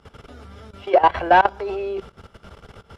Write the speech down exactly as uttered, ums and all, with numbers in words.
في أخلاقه